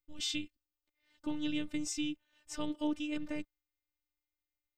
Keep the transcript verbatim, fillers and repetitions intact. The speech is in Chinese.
模式。供应链分析，从 O D M 带